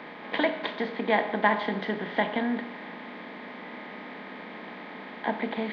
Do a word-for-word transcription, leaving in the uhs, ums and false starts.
click just to get the batch into the second application.